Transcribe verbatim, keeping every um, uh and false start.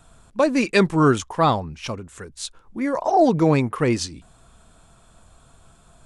"By the Emperor's crown," shouted Fritz, "we are all going crazy."